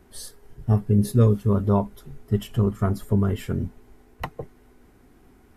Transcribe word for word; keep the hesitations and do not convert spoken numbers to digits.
Startups have been slow to adopt digital transformation.